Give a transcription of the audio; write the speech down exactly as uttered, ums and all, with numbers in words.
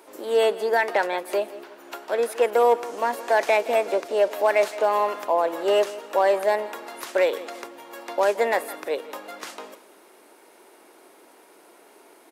ये जिगांटामैक्स है और इसके दो मस्त अटैक है जो कि है फॉरेस्ट स्टॉर्म और ये पॉइजन स्प्रे, पॉइजनस स्प्रे।